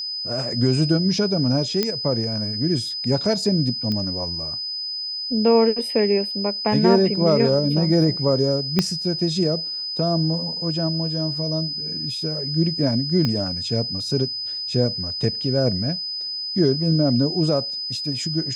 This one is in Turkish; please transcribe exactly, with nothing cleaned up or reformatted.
Ha, gözü dönmüş adamın her şeyi yapar yani. Güliz yakar senin diplomanı vallahi. Doğru söylüyorsun. Bak Ne ben ne gerek yapayım var biliyor ya? Ne musun? gerek var ya? Bir strateji yap. Tamam mı? Hocam hocam falan e, işte gül yani gül yani şey yapma. Sırıt şey yapma. Tepki verme. Gül bilmem ne uzat. İşte şu